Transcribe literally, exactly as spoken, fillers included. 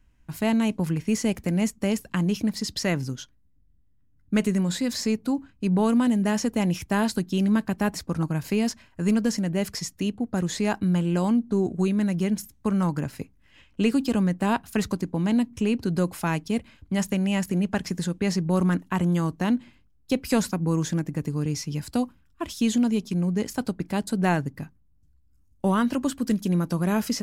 συγγραφέα να υποβληθεί σε εκτενές τεστ ανίχνευσης ψεύδους. Με τη δημοσίευσή του, η Μπόρμαν εντάσσεται ανοιχτά στο κίνημα κατά της πορνογραφίας, δίνοντας συνεντεύξεις τύπου παρουσία μελών του Women Against Pornography. Λίγο καιρό μετά, φρεσκοτυπωμένα κλιπ του Doug Fucker, μια ταινία στην ύπαρξη της οποίας η Μπόρμαν αρνιόταν και ποιος θα μπορούσε να την κατηγορήσει γι' αυτό, αρχίζουν να διακινούνται στα τοπικά τσοντάδικα. Ο άνθρωπος που την κινηματογράφησε